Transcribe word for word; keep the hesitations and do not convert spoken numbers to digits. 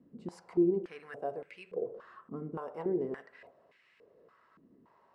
just communicating with other people on the internet.